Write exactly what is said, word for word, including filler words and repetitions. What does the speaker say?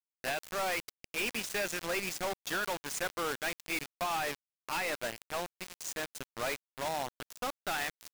That's right. Amy says in Ladies' Home Journal, December nineteen eighty-five, I have a healthy sense of right and wrong, but sometimes